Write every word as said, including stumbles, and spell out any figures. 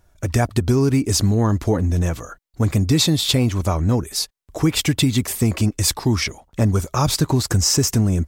Adaptability is more important than ever. When conditions change without notice, quick strategic thinking is crucial. And with obstacles consistently impending,